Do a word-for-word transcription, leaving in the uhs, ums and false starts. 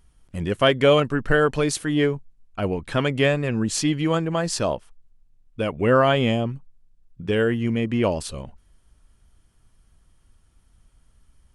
And if I go and prepare a place for you, I will come again and receive you unto myself, that where I am, there you may be also.